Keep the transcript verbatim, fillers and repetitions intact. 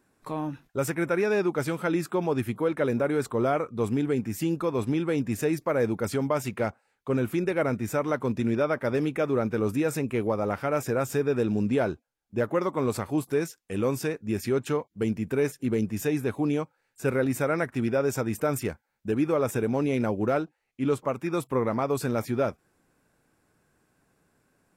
¿Cómo? La Secretaría de Educación Jalisco modificó el calendario escolar dos mil veinticinco dos mil veintiséis para educación básica, con el fin de garantizar la continuidad académica durante los días en que Guadalajara será sede del Mundial. De acuerdo con los ajustes, el once, dieciocho, veintitrés y veintiséis de junio se realizarán actividades a distancia, debido a la ceremonia inaugural y los partidos programados en la ciudad.